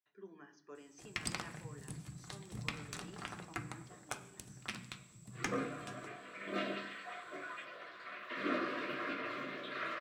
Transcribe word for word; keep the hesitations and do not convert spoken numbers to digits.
Plumas por encima de la cola son de color gris con manchas negras.